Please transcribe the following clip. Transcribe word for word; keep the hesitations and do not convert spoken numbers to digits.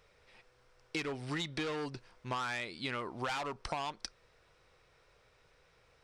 It'll rebuild my, you know, router prompt